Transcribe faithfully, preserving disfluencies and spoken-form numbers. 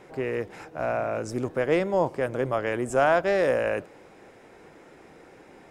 che eh, svilupperemo, che andremo a realizzare.